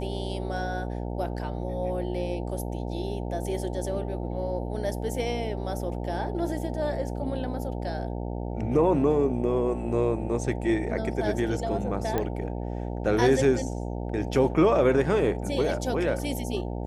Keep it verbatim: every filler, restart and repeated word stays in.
encima, guacamole, costillitas, y eso ya se volvió como una especie de mazorcada. No sé si ya es como en la mazorcada. No, no, no, no, no sé qué, a ¿No qué te refieres con mazorca? Tal vez es el choclo. A ver, déjame. Sí, voy a, el choclo, voy a... sí, sí, sí.